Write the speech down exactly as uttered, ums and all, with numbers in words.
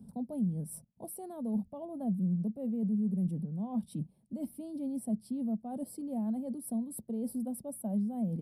companhias. O senador Paulo Davim, do P V do Rio Grande do Norte, defende a iniciativa para auxiliar na redução dos preços das passagens aéreas.